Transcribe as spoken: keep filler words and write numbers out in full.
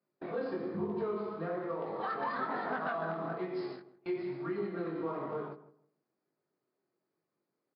Listen, poop jokes never go old. um, it's, it's really, really funny, but